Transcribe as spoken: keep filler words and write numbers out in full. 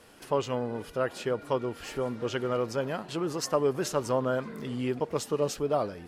Tworzą w trakcie obchodów świąt Bożego Narodzenia, żeby zostały wysadzone i po prostu rosły dalej.